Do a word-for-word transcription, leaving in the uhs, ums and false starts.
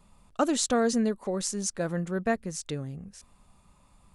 Other stars in their courses governed Rebecca's doings.